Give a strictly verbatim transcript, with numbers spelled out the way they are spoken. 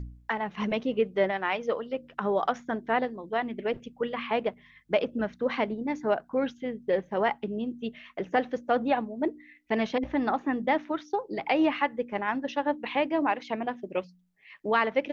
انا فهماكي جدا. انا عايزه اقول لك هو اصلا فعلا الموضوع ان دلوقتي كل حاجه بقت مفتوحه لينا، سواء كورسز، سواء ان انت السيلف ستادي عموما. فانا شايفه ان اصلا ده فرصه لاي حد كان عنده شغف بحاجه وما عرفش يعملها في دراسته. وعلى فكره